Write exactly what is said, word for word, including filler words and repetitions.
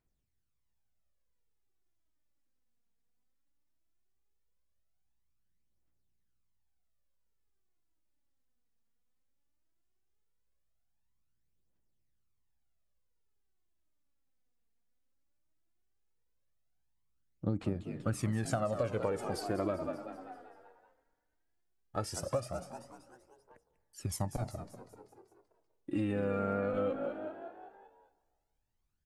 Ok. Ouais, c'est mieux, c'est un avantage de parler français là-bas. Ah, c'est sympa ça. C'est sympa, toi. Et euh...